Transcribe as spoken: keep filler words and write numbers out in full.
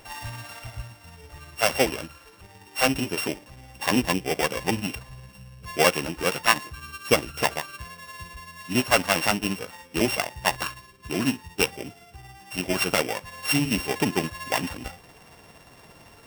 在后园，山中的树蓬蓬勃勃的蓊郁着，我只能隔着帐子向里眺望，一串串山钉子由小到大，由绿变红，几乎是在我心意所动中完成的。